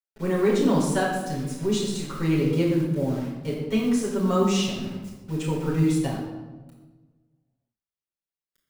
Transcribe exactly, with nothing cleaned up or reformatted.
When original substance wishes to create a given form, it thinks of the motion which will produce that.